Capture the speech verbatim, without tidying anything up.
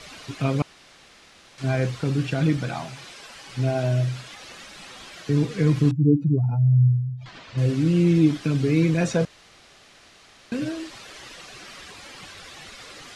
Eu tava na época do Charlie Brown. Na, eu, eu fui por outro lado. Aí também nessa